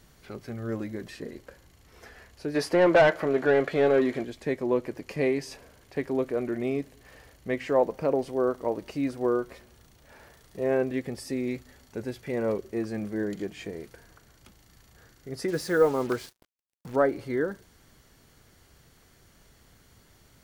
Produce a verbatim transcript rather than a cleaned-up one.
So it's in really good shape. So just stand back from the grand piano. You can just take a look at the case, take a look underneath, make sure all the pedals work, all the keys work, and you can see that this piano is in very good shape. You can see the serial numbers right here.